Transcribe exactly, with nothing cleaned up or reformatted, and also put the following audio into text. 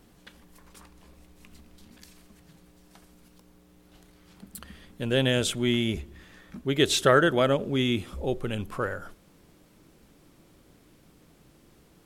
And then as we we get started, why don't we open in prayer?